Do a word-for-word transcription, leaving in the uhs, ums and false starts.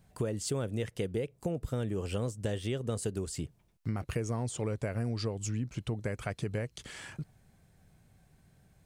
Coalition Avenir Québec comprend l'urgence d'agir dans ce dossier. Ma présence sur le terrain aujourd'hui, plutôt que d'être à Québec,